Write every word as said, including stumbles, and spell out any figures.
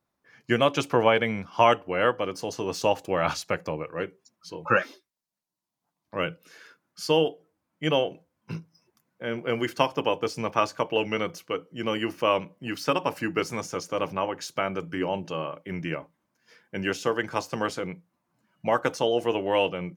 you're not just providing hardware, but it's also the software aspect of it, right? So correct. Right. So, you know, and, and we've talked about this in the past couple of minutes, but, you know, you've um, you've set up a few businesses that have now expanded beyond uh, India, and you're serving customers in markets all over the world. And